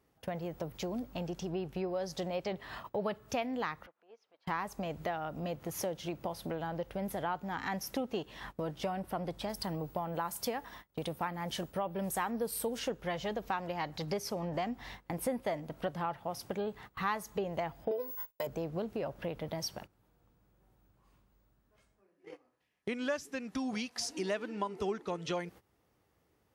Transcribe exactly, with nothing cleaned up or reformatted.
twentieth of June, N D T V viewers donated over ten lakh rupees, which has made the made the surgery possible. Now, the twins Aradhana and Stuti were joined from the chest and were born last year. Due to financial problems and the social pressure, the family had to disown them, and since then, the Pradhar Hospital has been their home, where they will be operated as well. In less than two weeks, eleven-month-old conjoined